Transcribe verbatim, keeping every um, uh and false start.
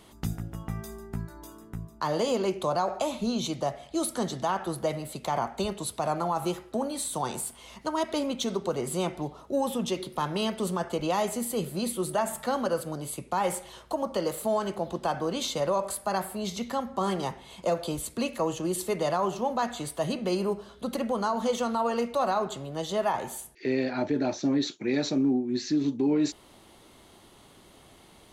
A lei eleitoral é rígida e os candidatos devem ficar atentos para não haver punições. Não é permitido, por exemplo, o uso de equipamentos, materiais e serviços das câmaras municipais, como telefone, computador e xerox, para fins de campanha. É o que explica o juiz federal João Batista Ribeiro, do Tribunal Regional Eleitoral de Minas Gerais. É, a vedação é expressa no inciso dois.